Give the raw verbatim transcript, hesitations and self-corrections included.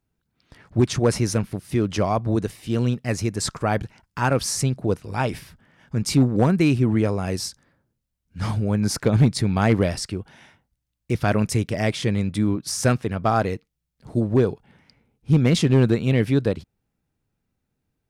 which was his unfulfilled job, with a feeling, as he described, out of sync with life, until one day he realized, no one is coming to my rescue. If I don't take action and do something about it, who will? He mentioned in the interview that